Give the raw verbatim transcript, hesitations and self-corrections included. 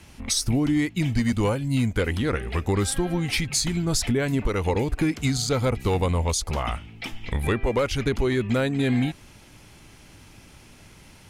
Створює індивідуальні інтер'єри, використовуючи цільноскляні перегородки із загартованого скла. Ви побачите поєднання мі...